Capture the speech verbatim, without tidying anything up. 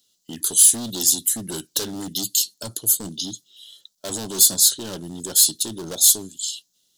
Il poursuit des études talmudiques approfondies avant de s'inscrire à l'université de Varsovie.